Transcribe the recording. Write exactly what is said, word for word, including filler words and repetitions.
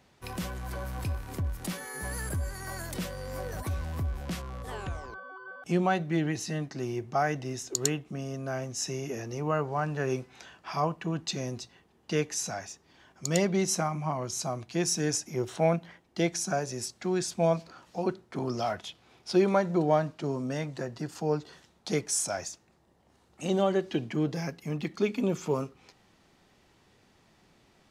You might be recently buy this Redmi nine C and you are wondering how to change text size. Maybe somehow some cases your phone text size is too small or too large. So you might be want to make the default text size. In order to do that, you need to click on your phone